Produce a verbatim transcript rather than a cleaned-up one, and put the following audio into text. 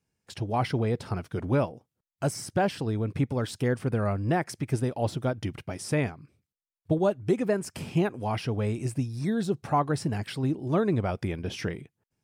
to wash away a ton of goodwill, especially when people are scared for their own necks because they also got duped by Sam. But what big events can't wash away is the years of progress in actually learning about the industry.